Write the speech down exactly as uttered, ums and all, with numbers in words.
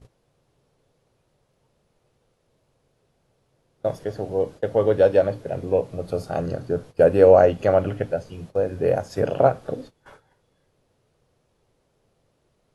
No, es que ese juego, ese juego ya llevan esperando muchos años. Yo ya llevo ahí quemando el G T A cinco desde hace ratos.